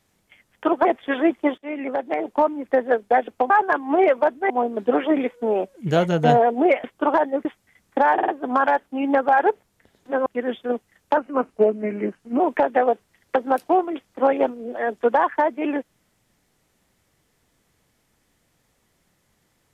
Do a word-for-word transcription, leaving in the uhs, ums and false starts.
строгое общежитие жили, в одной комнате, даже по ваннам. Мы в одной, по-моему, дружили с ней. Да, да, да. Мы строганы сразу Марат не виноват, решил, познакомились. Ну, когда вот познакомились, втроем туда ходили.